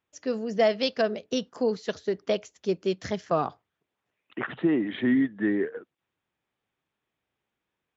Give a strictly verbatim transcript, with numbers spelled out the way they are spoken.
Qu'est-ce que vous avez comme écho sur ce texte qui était très fort? Écoutez, j'ai eu des